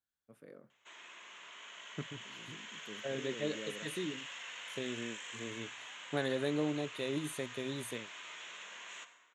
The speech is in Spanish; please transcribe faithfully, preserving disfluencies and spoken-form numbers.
Lo feo. Entonces entonces Pues, de que preferiría es que llorar. sí. Sí, sí, sí, sí. Bueno, yo tengo una que dice que dice